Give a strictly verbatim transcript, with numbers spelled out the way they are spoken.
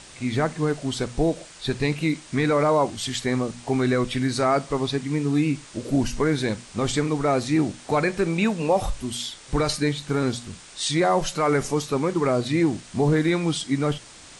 que já que o recurso é pouco, você tem que melhorar o sistema como ele é utilizado para você diminuir o custo. Por exemplo, nós temos no Brasil quarenta mil mortos por acidente de trânsito. Se a Austrália fosse o tamanho do Brasil, morreríamos, e nós